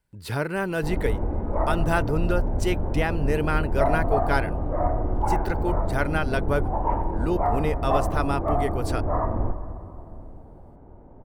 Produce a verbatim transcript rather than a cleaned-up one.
झरना नजिकै अन्धाधुन्ध check dam निर्माण गर्नाको कारण चित्रकोट झरना लगभग लोप हुने अवस्थामा पुगेको छ।